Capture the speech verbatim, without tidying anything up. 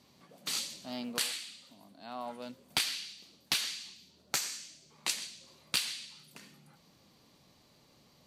Angle. Come on, Alvin.